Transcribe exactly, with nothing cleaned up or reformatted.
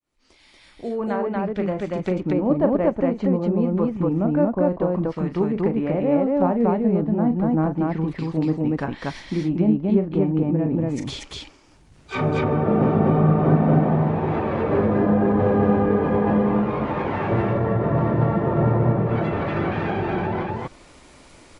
U narednih pedeset pet minuta predstavit ćemo vam izbor snimaka koje tokom svoje duge karijere ostvario jedan od najpoznatijih ruskih umetnika, dirigent Evgenij Mravinski.